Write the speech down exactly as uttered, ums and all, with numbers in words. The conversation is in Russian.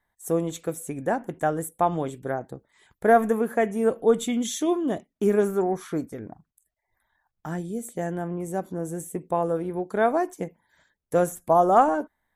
Сонечка всегда пыталась помочь брату. Правда, выходила очень шумно и разрушительно. А если она внезапно засыпала в его кровати, то спала